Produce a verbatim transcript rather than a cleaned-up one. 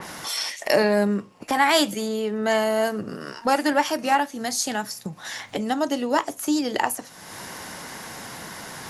أم، كان عادي، ما برضو الواحد بيعرف يمشي نفسه. انما دلوقتي للأسف